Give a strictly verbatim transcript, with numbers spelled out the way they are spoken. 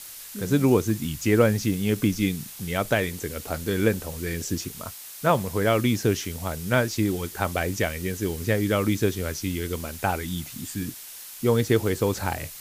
可是如果是以阶段性，因为毕竟你要带领整个团队认同这件事情嘛。那我们回到绿色循环，那其实我坦白讲一件事，我们现在遇到绿色循环其实有一个蛮大的议题，是用一些回收材